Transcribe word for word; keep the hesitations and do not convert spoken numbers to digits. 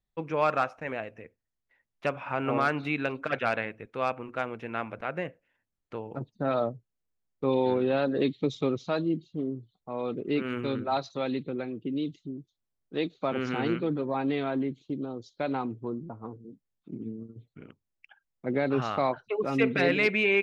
लोग जो और रास्ते में आए थे, जब हनुमान जी लंका जा रहे थे, तो आप उनका मुझे नाम बता दें तो। अच्छा, तो हम्म यार एक तो सुरसा जी थी, और एक तो हम्म लास्ट वाली तो लंकिनी थी, और एक हम्म हम्म परछाई हम्म, को डुबाने वाली थी, मैं उसका नाम भूल रहा हूँ। हम्म, हम्म। अगर उसका हाँ, नहीं, उससे ऑप्शन दे पहले दे। भी